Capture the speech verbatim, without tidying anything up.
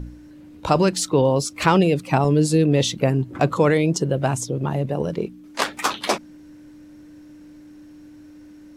Public Schools, County of Kalamazoo, Michigan, according to the best of my ability.